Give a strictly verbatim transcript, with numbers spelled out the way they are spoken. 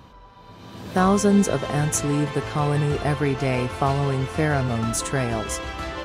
Thousands of ants leave the colony every day following pheromones trails.